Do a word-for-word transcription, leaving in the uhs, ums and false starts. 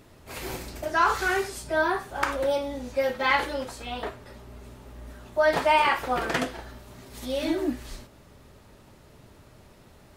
There's all kinds of stuff um, in the bathroom sink. Was that fun? You? Mm.